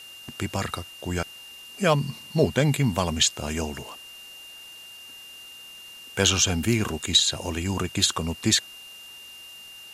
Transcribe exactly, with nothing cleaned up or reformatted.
piparkakkuja ja muutenkin valmistaa joulua. Pesosen Viirukissa oli juuri kiskonut tiski.